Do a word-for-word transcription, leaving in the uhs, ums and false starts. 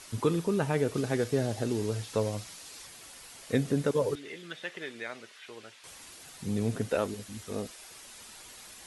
كل كل حاجة كل حاجة فيها الحلو والوحش طبعا. انت انت بقى قول لي ايه المشاكل اللي عندك في شغلك؟ اني ممكن تقابلك مثلا.